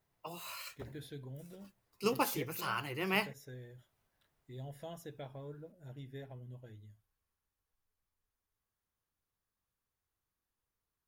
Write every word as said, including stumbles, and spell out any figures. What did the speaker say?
Quelques secondes, le siècle se passèrent, et enfin ces paroles arrivèrent à mon oreille.